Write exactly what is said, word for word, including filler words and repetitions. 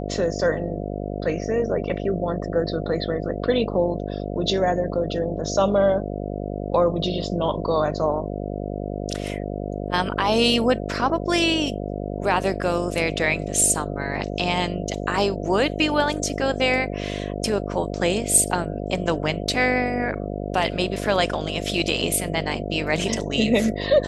to certain places? Like, if you want to go to a place where it's like pretty cold, would you rather go during the summer, or would you just not go at all? Um, I would probably rather go there during the summer, and I would be willing to go there to a cold place um, in the winter, but maybe for like only a few days, and then I'd be ready to leave.